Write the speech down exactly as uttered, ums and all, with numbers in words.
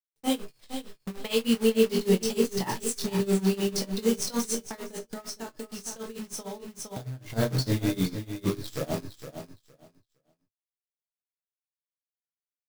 Maybe we need to do a taste test. Maybe we need to. Do they still are the Girl Scout cookies still being sold and sold? I haven't seen any cookies from this job.